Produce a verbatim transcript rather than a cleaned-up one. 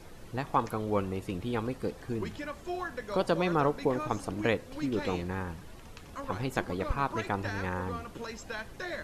และความกังวลในสิ่งที่ยังไม่เกิดขึ้นก็จะไม่มารบกวนความสำเร็จที่อยู่ตรงหน้าทำให้ศักยภาพในการทำงาน